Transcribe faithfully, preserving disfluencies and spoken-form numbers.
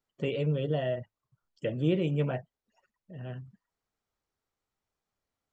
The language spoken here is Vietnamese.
Thì em nghĩ là trộm vía đi, nhưng mà à,